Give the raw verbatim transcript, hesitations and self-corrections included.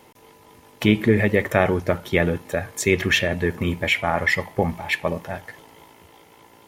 Kéklőhegyek tárultak ki előtte, cédruserdők, népes városok, pompás paloták.